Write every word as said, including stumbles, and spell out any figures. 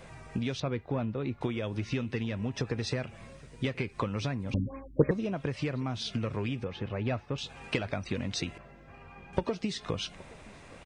Dios sabe cuándo, y cuya audición tenía mucho que desear, ya que, con los años, podían apreciar más los ruidos y rayazos que la canción en sí. Pocos discos